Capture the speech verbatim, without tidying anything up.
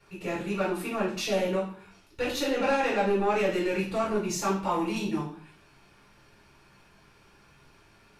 che arrivano fino al cielo per celebrare la memoria del ritorno di San Paolino,